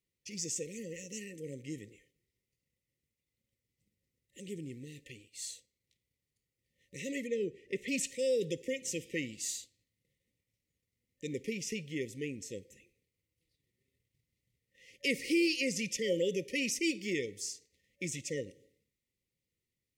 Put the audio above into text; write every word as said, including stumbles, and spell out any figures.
Jesus said, oh, that ain't what I'm giving you. I'm giving you my peace. Now, how many of you know if he's called the Prince of Peace, then the peace he gives means something. If he is eternal, the peace he gives is eternal.